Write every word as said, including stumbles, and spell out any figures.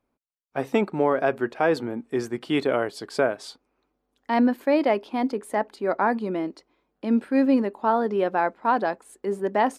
I think more advertisement is the key to our success. I'm afraid I can't accept your argument. Improving the quality of our products is the best